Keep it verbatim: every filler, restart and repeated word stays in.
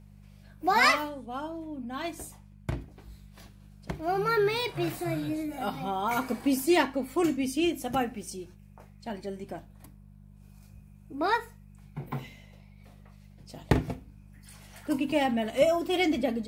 Wow wow nice. मम्मा मैं पीसा ये. हाँ आक पीसी आक फुल पीसी सब पीसी. चल जल्दी कर बस चल क्योंकि क्या मैं ए उधर रहंदे जग